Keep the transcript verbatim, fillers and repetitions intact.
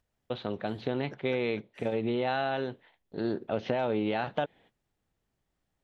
Pues son canciones que, que hoy día, l- o sea, hoy día hasta